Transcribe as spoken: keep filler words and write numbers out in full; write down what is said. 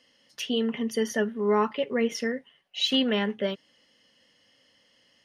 The team consists of Rocket Racer, She-Man Thing,